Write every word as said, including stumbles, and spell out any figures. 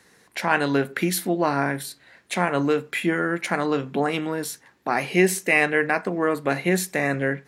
trying to live peaceful lives, trying to live pure, trying to live blameless by His standard, not the world's, but His standard.